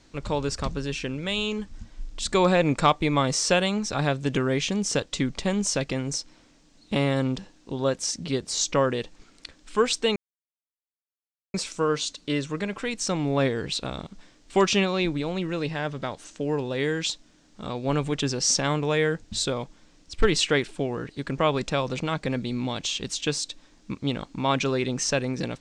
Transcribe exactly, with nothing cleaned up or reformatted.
I'm going to call this composition main. Just go ahead and copy my settings. I have the duration set to ten seconds, and let's get started. First things first is we're going to create some layers. Uh, fortunately, we only really have about four layers, uh, one of which is a sound layer, so it's pretty straightforward. You can probably tell there's not going to be much. It's just, you know, modulating settings in a